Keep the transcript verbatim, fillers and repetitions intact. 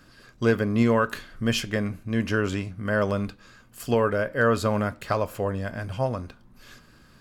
live in New York, Michigan, New Jersey, Maryland, Florida, Arizona, California, and Holland.